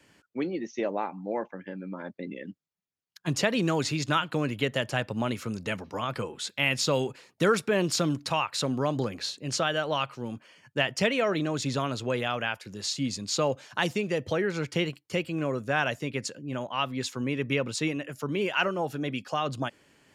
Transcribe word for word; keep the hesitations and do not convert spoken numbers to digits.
we need to see a lot more from him, in my opinion. And Teddy knows he's not going to get that type of money from the Denver Broncos. And so there's been some talk, some rumblings inside that locker room that Teddy already knows he's on his way out after this season. So I think that players are t- taking note of that. I think it's, you know, obvious for me to be able to see. And for me, I don't know if it maybe clouds my